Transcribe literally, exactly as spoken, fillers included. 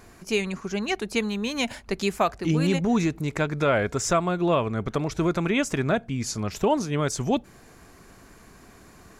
Детей у них уже нету, тем не менее, такие факты и были. И не будет никогда, это самое главное, потому что в этом реестре написано, что он занимается вот...